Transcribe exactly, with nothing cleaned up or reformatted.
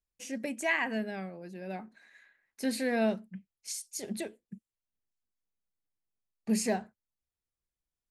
是被架在那儿，我觉得就是就就不是。